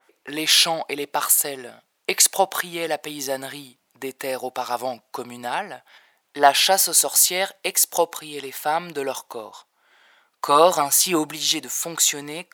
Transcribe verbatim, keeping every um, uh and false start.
les champs et les parcelles expropriaient la paysannerie des terres auparavant communales, la chasse aux sorcières expropriait les femmes de leur corps, corps ainsi obligés de fonctionner